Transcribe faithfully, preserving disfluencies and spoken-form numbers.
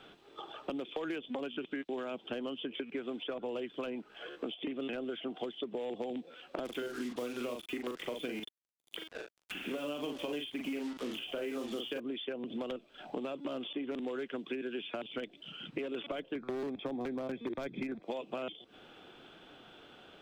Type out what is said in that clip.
And the Furliest managers before half time, I'm saying should give himself a lifeline when Stephen Henderson pushed the ball home after it rebounded off keeper Tuffy. Then having finished the game in style in the seventy-seventh minute, when that man Stephen Murray completed his hat-trick, he had his back to goal and somehow managed to backheel pass